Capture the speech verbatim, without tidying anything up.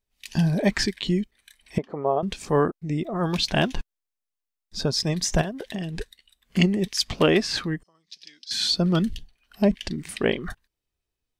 uh, execute a command for the armor stand. So it's named stand, and in its place we're going to do summon item frame.